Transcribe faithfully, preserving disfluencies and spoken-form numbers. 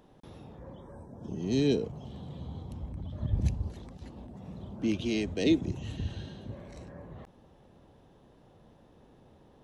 Yeah. Big head baby.